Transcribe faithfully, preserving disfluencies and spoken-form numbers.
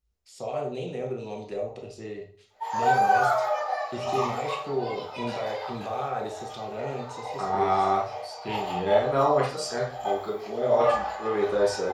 Só, eu nem lembro o nome dela, pra ser bem honesto. E fiquei mais, tipo, em bar, em bares, restaurantes, essas coisas. Ah, entendi. É, não, mas tá certo. O Cancún é ótimo pra aproveitar essa